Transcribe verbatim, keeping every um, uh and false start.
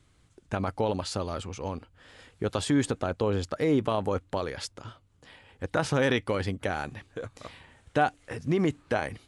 tämä kolmas salaisuus on, jota syystä tai toisesta ei vaan voi paljastaa. Ja tässä on erikoisin käänne. Tää, nimittäin